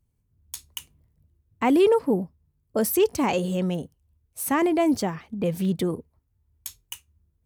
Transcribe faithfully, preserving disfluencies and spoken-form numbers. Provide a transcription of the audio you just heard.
Ali Nuhu, Osita Eheme, Sani Danja, Davido.